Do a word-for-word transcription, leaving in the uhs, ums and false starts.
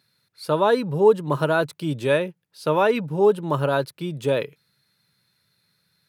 सवाई भोज महाराज की जय! सवाई भोज महाराज की जय!